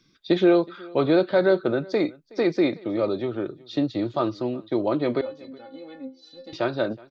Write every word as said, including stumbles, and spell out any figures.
其实我觉得开车可能最最最主要的就是心情放松，就完全不要紧张，因为你实际想想。